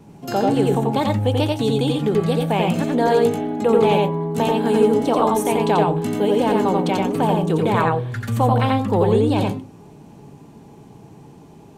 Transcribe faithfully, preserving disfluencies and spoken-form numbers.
Có nhiều phong cách với các chi tiết đường dát vàng khắp nơi, đồ đạc mang hơi hướng châu Âu sang trọng với gam màu trắng vàng chủ đạo. Phòng ăn của Lý Nhạc.